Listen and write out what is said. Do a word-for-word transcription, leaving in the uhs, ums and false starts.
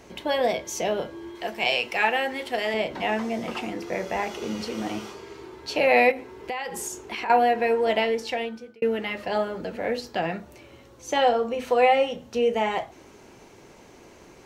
the toilet. So, okay, got on the toilet. Now I'm gonna transfer back into my chair. That's, however, what I was trying to do when I fell on the first time. So, before I do that,